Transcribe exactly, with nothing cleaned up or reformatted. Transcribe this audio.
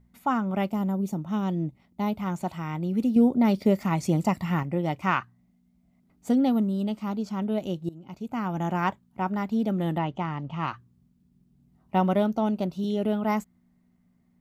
ฟังรายการนาวีสัมพันธ์ได้ทางสถานีวิทยุในเครือข่ายเสียงจากทหารเรือค่ะซึ่งในวันนี้นะคะดิฉันเรือเอกหญิงอธิตาวรรณรัตน์รับหน้าที่ดำเนินรายการค่ะเรามาเริ่มต้นกันที่เรื่องแรก